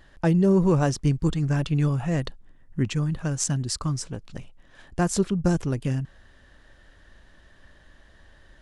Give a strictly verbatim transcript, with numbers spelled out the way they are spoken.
"I know who has been putting that in your head," rejoined her son disconsolately. "That's little Bertel again.